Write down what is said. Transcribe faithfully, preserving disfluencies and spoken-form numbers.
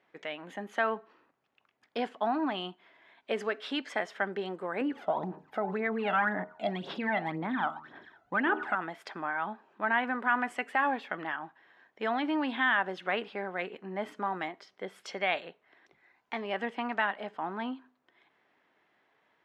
things. And so if only is what keeps us from being grateful for where we are in the here and the now. We're not promised tomorrow. We're not even promised six hours from now. The only thing we have is right here, right in this moment, this today. And the other thing about if only